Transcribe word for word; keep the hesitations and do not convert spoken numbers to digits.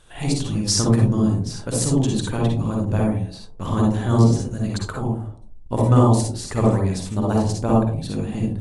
Hastily as sunken mines, as soldiers crouching behind the barriers, behind the houses at the next corner, of mouths covering us from the latticed balconies overhead.